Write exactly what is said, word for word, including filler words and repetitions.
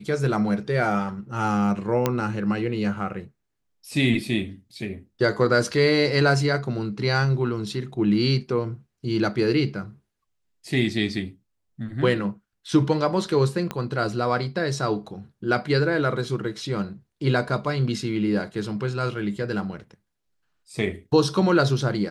reliquias de la muerte a, a Ron, a Hermione y a Harry. Sí, sí, sí. ¿Te acordás que él hacía como un triángulo, un circulito y la piedrita? Sí, sí, sí. Ujú. Bueno, supongamos que vos te encontrás la varita de Sauco, la piedra de la resurrección y la capa de invisibilidad, que son pues las reliquias de la muerte. Sí. ¿Vos cómo las usarías?